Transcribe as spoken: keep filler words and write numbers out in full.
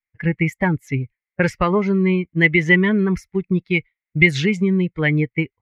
закрытой станции, расположенной на безымянном спутнике безжизненной планеты